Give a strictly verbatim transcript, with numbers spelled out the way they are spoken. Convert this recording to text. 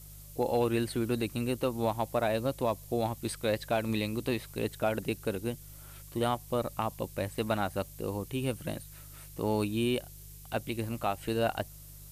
को और reels video देखेंगे तो वहाँ पर आएगा, तो आपको वहाँ पर स्क्रैच कार्ड मिलेंगे। तो स्क्रैच कार्ड देख करके तो यहाँ पर आप पैसे बना सकते हो। ठीक है फ्रेंड्स, तो ये एप्लीकेशन काफ़ी ज़्यादा